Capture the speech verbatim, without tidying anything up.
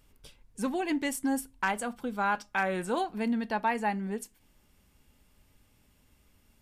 Sowohl im Business als auch privat. Also, wenn du mit dabei sein willst,